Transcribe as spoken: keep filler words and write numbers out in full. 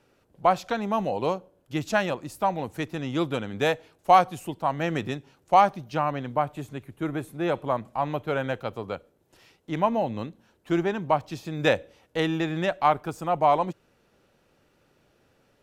Başkan İmamoğlu geçen yıl İstanbul'un fethinin yıl dönümünde Fatih Sultan Mehmet'in Fatih Camii'nin bahçesindeki türbesinde yapılan anma törenine katıldı. İmamoğlu'nun türbenin bahçesinde ellerini arkasına bağlamış